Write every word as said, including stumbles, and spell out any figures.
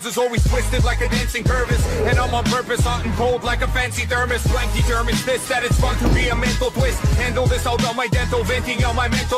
is always twisted like a dancing curvis, and I'm on purpose, hot and cold like a fancy thermos. Blank determines this, that it's fun to be a mental twist. Handle this, I'll dumb my dental, venting on my mental